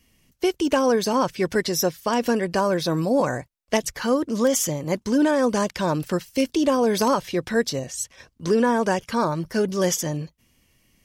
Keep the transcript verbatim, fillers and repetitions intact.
fifty dollars off your purchase of five hundred dollars or more. That's code LISTEN at Blue Nile dot com for fifty dollars off your purchase. Blue Nile dot com, code LISTEN.